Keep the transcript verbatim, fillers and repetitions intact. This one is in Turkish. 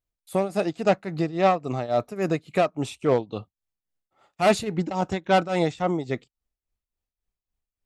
Sonra sen iki dakika geriye aldın hayatı ve dakika altmış iki oldu. Her şey bir daha tekrardan yaşanmayacak.